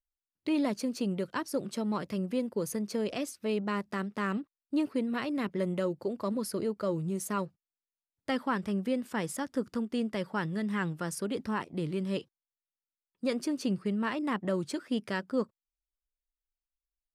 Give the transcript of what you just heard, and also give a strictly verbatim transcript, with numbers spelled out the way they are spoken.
Tuy là chương trình được áp dụng cho mọi thành viên của sân chơi S V ba tám tám, nhưng khuyến mãi nạp lần đầu cũng có một số yêu cầu như sau. Tài khoản thành viên phải xác thực thông tin tài khoản ngân hàng và số điện thoại để liên hệ. Nhận chương trình khuyến mãi nạp đầu trước khi cá cược.